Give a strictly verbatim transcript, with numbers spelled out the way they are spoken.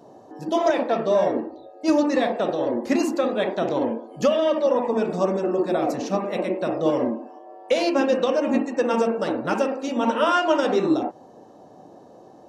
যে তোমরা একটা দল, ইহুদিরা একটা দল, খ্রিস্টানরা একটা দল, যত রকমের ধর্মের লোকেরা আছে সব এক একটা দল। এইভাবে দলের ভিত্তিতে নাজাত নাই। নাজাত কি? মানে আমানা বিল্লাহ,